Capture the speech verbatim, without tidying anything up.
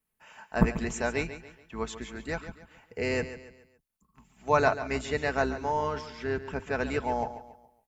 avec les saris, tu vois ce que je veux dire? Et voilà, mais généralement, je préfère lire en,